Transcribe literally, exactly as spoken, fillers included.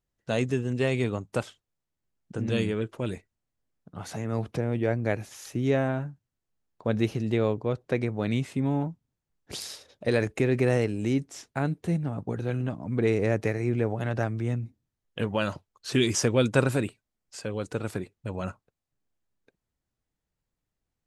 Ahí te tendría que contar. Tendría que Mm, ver cuál es. no sé, a mí me gusta Joan García. Como te dije, el Diego Costa, que es buenísimo. El arquero que era del Leeds antes, no me acuerdo el nombre, era terrible, bueno también. Es bueno. Sí, y sé cuál te referí. Sé cuál te referí. Es bueno.